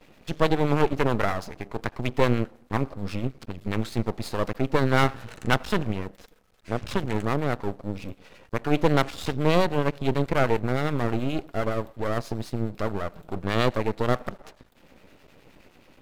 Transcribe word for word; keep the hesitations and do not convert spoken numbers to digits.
Případně by mohl i ten obrázek, jako takový ten, mám kůži, nemusím popisovat, takový ten na, na předmět, na předmět, mám nějakou kůži, takový ten na předmět, je taky jeden krát jedna, malý, a dělá se, myslím, takhle, pokud ne, tak je to na prd.